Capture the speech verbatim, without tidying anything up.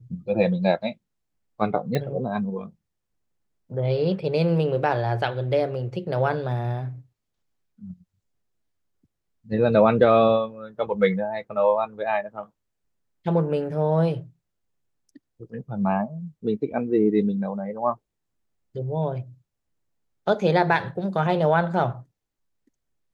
cơ thể mình đẹp ấy, quan trọng nhất là vẫn Ừ. là ăn uống. Đấy, thế nên mình mới bảo là dạo gần đây mình thích nấu ăn mà. Ừ. Thế là nấu ăn cho cho một mình thôi hay có nấu ăn với ai nữa không? Cho một mình thôi. Thì cũng thoải mái, mình thích ăn gì thì mình nấu nấy đúng không? Đúng rồi. Ơ thế là bạn cũng có hay nấu ăn không?